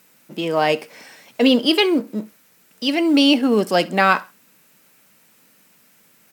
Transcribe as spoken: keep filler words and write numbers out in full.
be like, I mean, even even me who's like not